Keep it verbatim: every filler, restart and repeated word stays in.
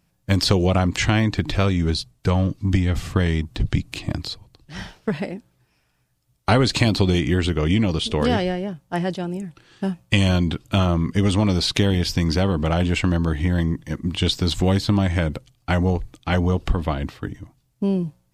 And so what I'm trying to tell you is don't be afraid to be canceled. Right. I was canceled eight years ago. You know the story. Yeah, yeah, yeah. I had you on the air. Yeah. And um, it was one of the scariest things ever. But I just remember hearing just this voice in my head, I will I will provide for you. Mm.